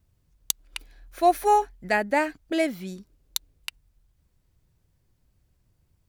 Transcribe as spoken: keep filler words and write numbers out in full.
Fofo, dada kple vi.